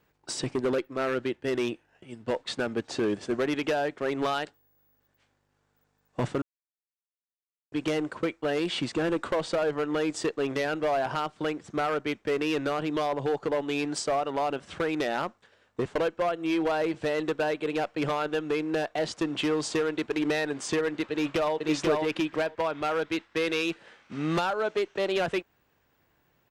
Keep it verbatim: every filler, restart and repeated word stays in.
Second to Lake Murrabit Penny in box number two. So ready to go, green light. Off and began quickly. She's going to cross over and lead, settling down by a half length. Murrabit Penny and ninety Mile the Hawk along the inside, a line of three now. They're followed by New Wave, Vanderbay getting up behind them. Then uh, Aston Jill, Serendipity Man and Serendipity Gold. Sladecki grabbed by Murrabit Penny. Murrabit Penny, I think.